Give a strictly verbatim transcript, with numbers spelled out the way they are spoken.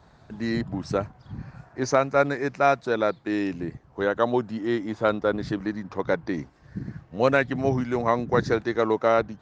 di busa e santsane e tla tswela pele ho ya ka mo di e e santsane shebile dintho ka teng. Mona ke mo ho ileng ha nkwa tjhelete ka loka